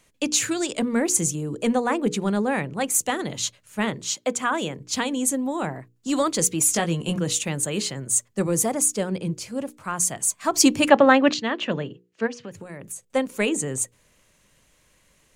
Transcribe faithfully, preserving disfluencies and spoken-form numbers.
It truly immerses you in the language you want to learn, like Spanish, French, Italian, Chinese, and more. You won't just be studying English translations. The Rosetta Stone intuitive process helps you pick up a language naturally, first with words, then phrases,